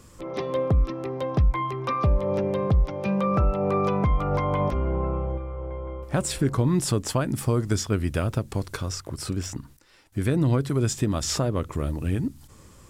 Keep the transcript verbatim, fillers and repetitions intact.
Herzlich willkommen zur zweiten Folge des Revidata Podcasts Gut zu wissen. Wir werden heute über das Thema Cybercrime reden.